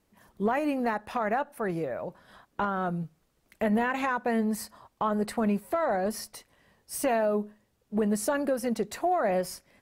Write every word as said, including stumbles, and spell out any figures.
lighting that part up for you. Um, and that happens on the twenty-first. So when the sun goes into Taurus,